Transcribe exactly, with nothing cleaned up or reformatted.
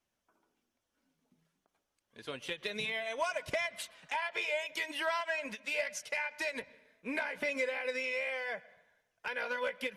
This one chipped in the air, and what a catch! Abby Aiken-Drummond, the ex-captain, knifing it out of the air. Another wicket